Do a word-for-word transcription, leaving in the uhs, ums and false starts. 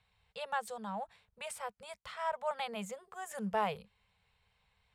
एमाजनआव बेसादनि थार बरनायनायजों गोजोनबाय।